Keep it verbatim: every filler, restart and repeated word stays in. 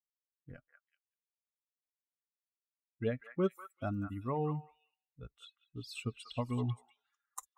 yeah. React with, then the role that this should toggle.